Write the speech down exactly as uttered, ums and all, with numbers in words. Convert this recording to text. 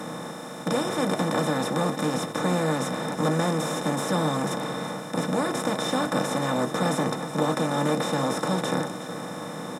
David and others wrote these prayers, laments, and songs with words that shock us in our present walking on eggshells culture.